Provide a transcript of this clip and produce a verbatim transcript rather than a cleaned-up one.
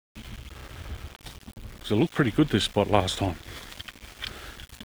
Because it looked pretty good this spot last time.